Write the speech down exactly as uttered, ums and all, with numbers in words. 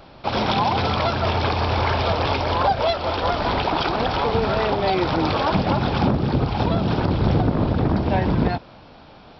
Absolutely amazing.